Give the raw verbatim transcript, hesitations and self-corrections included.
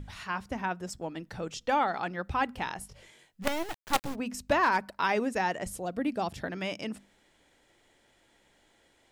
have to have this woman, Coach Dar, on your podcast. Then a couple weeks back, I was at a celebrity golf tournament in